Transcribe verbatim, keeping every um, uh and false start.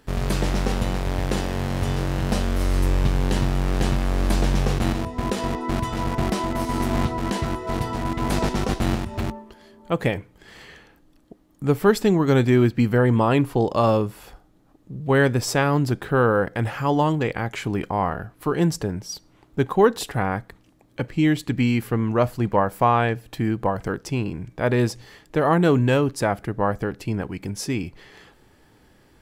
Okay, the first thing we're going to do is be very mindful of where the sounds occur and how long they actually are. For instance, the chords track appears to be from roughly bar five to bar thirteen. That is, there are no notes after bar thirteen that we can see.